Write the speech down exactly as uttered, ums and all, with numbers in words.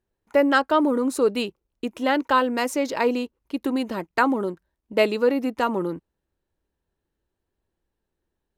तें नाका म्हणूंक सोदी इतल्यान काल मॅसेज आयली की तुमी धाडटा म्हणून, डॅलिवरी दिता म्हणून.